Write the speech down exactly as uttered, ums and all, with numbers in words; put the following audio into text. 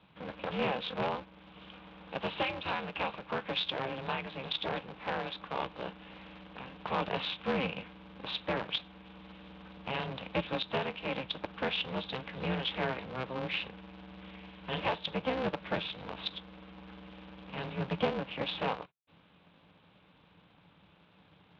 Yes, well, at the same time the Catholic Worker started, a magazine started in Paris called the uh, called Esprit, the Spirit, and it was dedicated to the personalist and communitarian revolution. And it has to begin with a personalist, and you begin with yourself.